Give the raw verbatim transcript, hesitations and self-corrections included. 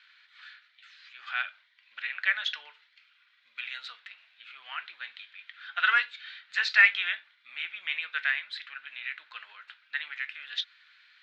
If you have brain can store billions of things. If you want, you can keep it. Otherwise, just tag given. Maybe many of the times it will be needed to convert. Then immediately you just